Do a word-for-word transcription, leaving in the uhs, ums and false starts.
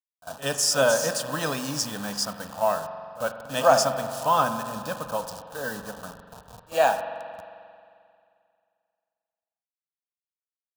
It's uh, it's really easy to make something hard, but making right. something fun and difficult is very different. Yeah.